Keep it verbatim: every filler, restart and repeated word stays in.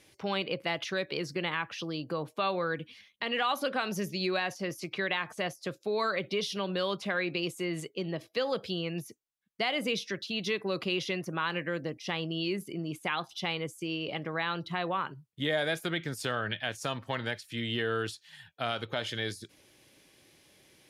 point if that trip is going to actually go forward. And it also comes as the U S has secured access to four additional military bases in the Philippines. That is a strategic location to monitor the Chinese in the South China Sea and around Taiwan. Yeah, that's the big concern. At some point in the next few years, uh, the question is,